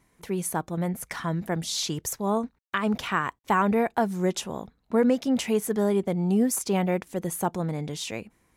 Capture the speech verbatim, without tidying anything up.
Three supplements come from sheep's wool. I'm Kat, founder of Ritual. We're making traceability the new standard for the supplement industry.